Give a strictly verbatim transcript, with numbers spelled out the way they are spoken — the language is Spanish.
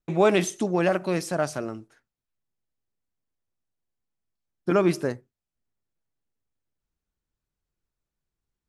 Bueno estuvo el arco de Sarasaland. ¿Tú lo viste?